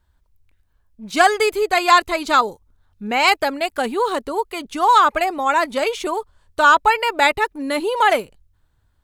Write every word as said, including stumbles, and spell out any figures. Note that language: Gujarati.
જલ્દીથી તૈયાર થઈ જાઓ! મેં તમને કહ્યું હતું કે જો આપણે મોડા જઈશું તો આપણને બેઠક નહીં મળે.